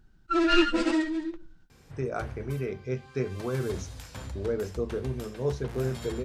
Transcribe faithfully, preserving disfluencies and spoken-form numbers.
A que miren, este jueves, jueves dos de junio, no se pueden perder